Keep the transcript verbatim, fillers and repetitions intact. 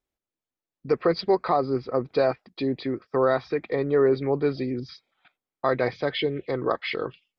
The principal causes of death due to thoracic aneurysmal disease are dissection and rupture.